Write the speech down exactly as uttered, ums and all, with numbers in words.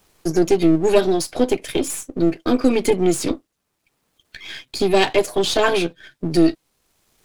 se doter d'une gouvernance protectrice, donc un comité de mission, qui va être en charge de